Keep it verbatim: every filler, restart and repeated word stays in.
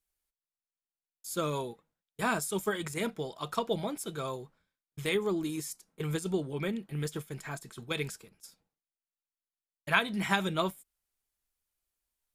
So, yeah, so for example, a couple months ago, they released Invisible Woman and Mister Fantastic's wedding skins. And I didn't have enough